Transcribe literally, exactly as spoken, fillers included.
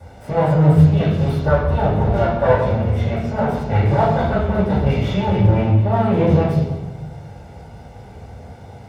связанный с нет пустоты, выталкивающей царской, но по какой-то причине не поедет.